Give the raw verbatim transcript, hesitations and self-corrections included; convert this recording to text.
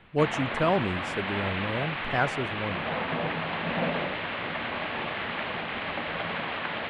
"What you tell me," said the young man, "passes wonder."